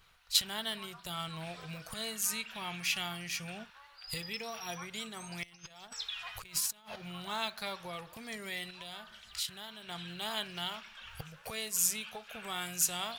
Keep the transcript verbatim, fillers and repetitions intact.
kinana n'itanu umukwezi kwa mushanju ebiro abiri na mwenda kwisa umwaka gwa rukumi rwenda kinana na munana umukwezi ko kubanza